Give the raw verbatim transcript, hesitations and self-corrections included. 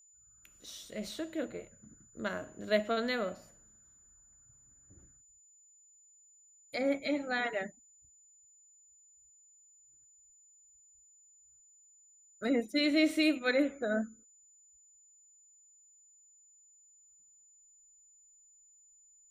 Yo creo que... Va, responde vos. Es, es rara. Eh, Sí, sí, sí, por esto.